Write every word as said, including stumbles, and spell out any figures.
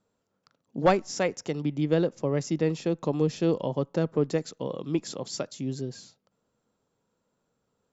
White sites can be developed for residential commercial or hotel projects or a mix of such uses